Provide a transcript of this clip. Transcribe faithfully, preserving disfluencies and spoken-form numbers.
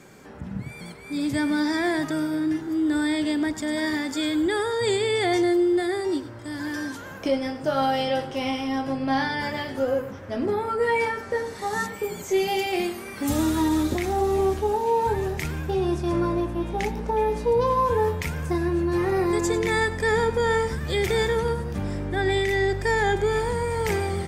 네가 뭐하도 너에게 맞춰야 하지 너 이해는 나니까 그냥 또 이렇게 아무 말 안 하고 난 뭐가 역병하겠지 그래도 이제 만약에 되지 않았잖아 끝이 날까봐 이대로 널 잃을까봐